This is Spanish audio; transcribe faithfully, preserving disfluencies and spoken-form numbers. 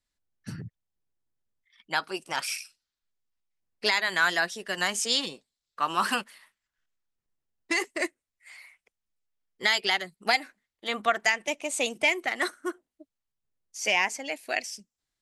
No, pues no. Claro, no, lógico, no, y sí. ¿Cómo? No, y claro. Bueno, lo importante es que se intenta, ¿no? Se hace el esfuerzo.